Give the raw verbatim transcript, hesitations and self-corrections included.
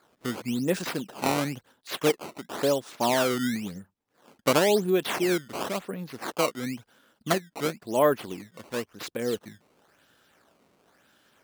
His munificent hand stretched itself far and near, but all who had shared the sufferings of Scotland might drink largely of her prosperity.